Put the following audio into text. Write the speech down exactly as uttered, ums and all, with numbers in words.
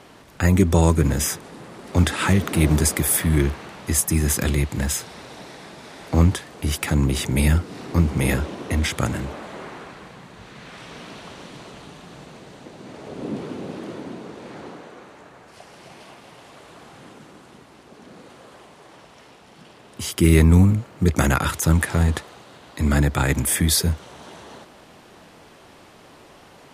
Ein geborgenes und haltgebendes Gefühl ist dieses Erlebnis. Und ich kann mich mehr und mehr entspannen. Ich gehe nun mit meiner Achtsamkeit in meine beiden Füße